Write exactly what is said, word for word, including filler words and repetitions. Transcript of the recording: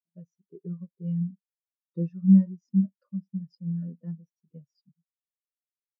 capacité européenne de journalisme transnational d'investigation.